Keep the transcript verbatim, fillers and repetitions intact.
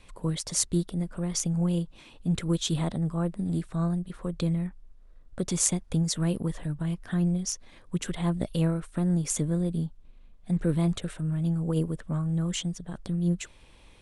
of course, to speak in the caressing way into which he had unguardedly fallen before dinner, but to set things right with her by a kindness which would have the air of friendly civility, and prevent her from running away with wrong notions about their mutual.